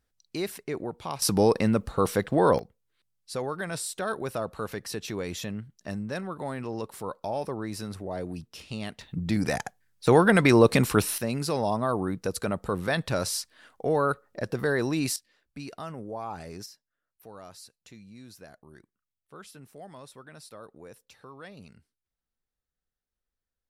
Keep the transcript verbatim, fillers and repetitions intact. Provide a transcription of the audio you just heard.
if it were possible in the perfect world. So we're going to start with our perfect situation, and then we're going to look for all the reasons why we can't do that. So we're going to be looking for things along our route that's going to prevent us, or at the very least, be unwise for us to use that route. First and foremost, we're going to start with terrain.